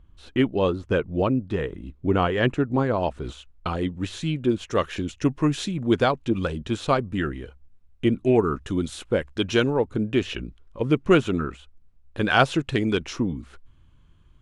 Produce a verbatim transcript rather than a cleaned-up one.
It was that one day, when I entered my office, I received instructions to proceed without delay to Siberia in order to inspect the general condition of the prisoners and ascertain the truth.